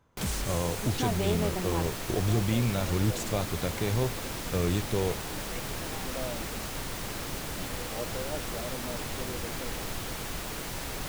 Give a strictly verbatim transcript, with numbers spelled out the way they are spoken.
učebným obdobím nášho ľudstva ako takého. Je to